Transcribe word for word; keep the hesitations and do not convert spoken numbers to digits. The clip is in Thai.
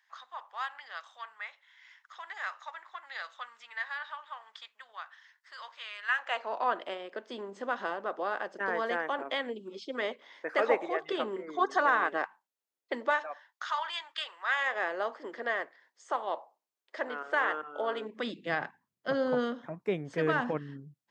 เขาบอกว่าเหนือคนไหม เขาเหนือ เขาเป็นคนเหนือคนจริงนะ ถ้า ถ้าลองคิดดูอะ คือโอเค ร่างกายเขาอ่อนแอก็จริง ใช่เปล่าคะ แบบว่าอาจจะใช่ ตัวเใลช็่กอ้อครับ นแอ้น อะไรอย่างงี้ ใช่ไหม แต่เขแต่เขาาโคตรเกเด็กเรียนดี่ง ครับพี่ โคตรฉใชลา่ ดอะ เห็นเปล่า ครับ เขาเรียนเก่งมากอะ แล้วถึงขนาดสอบคณิตศาสตร์โอลิมอา ปิกอะ เออ เขา เขาเก่งใชเก่ิเปล่นา? คน